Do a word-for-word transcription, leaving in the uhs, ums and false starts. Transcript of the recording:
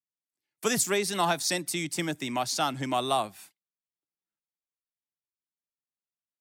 For this reason I have sent to you Timothy, my son, whom I love.